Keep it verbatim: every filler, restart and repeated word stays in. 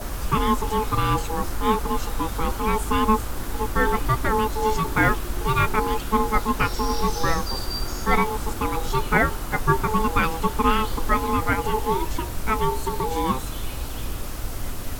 Parece que empresta os óculos de pessoas financeiras de forma totalmente digital, diretamente pelos aplicativos dos bancos. Fora do sistema digital, a portabilidade do crédito pode levar de vinte a vinte e cinco dias.